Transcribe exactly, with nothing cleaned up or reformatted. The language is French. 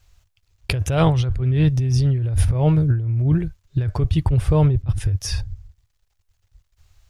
Kata en japonais désigne la forme, le moule, la copie conforme et parfaite.